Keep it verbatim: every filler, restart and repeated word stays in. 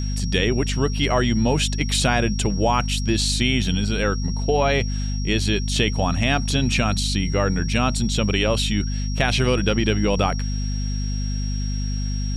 today. Which rookie are you most excited to watch this season? Is it Eric McCoy? Is it Saquon Hampton, Chauncey Gardner-Johnson, somebody else? You cast your vote at W W L dot com.